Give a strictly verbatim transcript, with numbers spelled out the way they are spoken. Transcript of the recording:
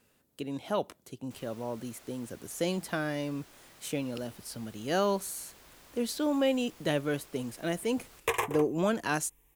getting help, taking care of all these things at the same time, sharing your life with somebody else. There's so many diverse things. And I think the one aspect